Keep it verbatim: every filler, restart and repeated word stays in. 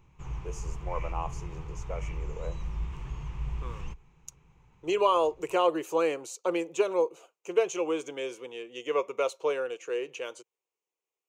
this is more of an off-season discussion either way. Hmm. Meanwhile, the Calgary Flames, I mean, general conventional wisdom is when you, you give up the best player in a trade, chances